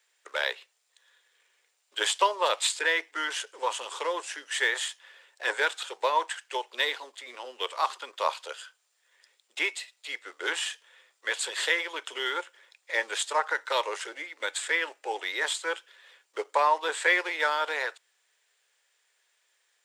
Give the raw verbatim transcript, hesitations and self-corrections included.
bij. De standaard streekbus was een groot succes en werd gebouwd tot negentienhonderdachtentachtig. Dit type bus, met zijn gele kleur en de strakke carrosserie met veel polyester, bepaalde vele jaren het